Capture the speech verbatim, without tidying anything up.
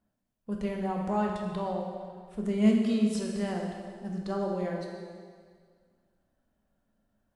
But they are now bright and dull, for the Yengeese are dead, and the Delawares.